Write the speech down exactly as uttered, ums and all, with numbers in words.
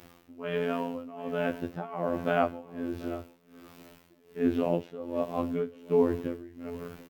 whale and all that. The Tower of Babel is uh, is also a, a good story to remember.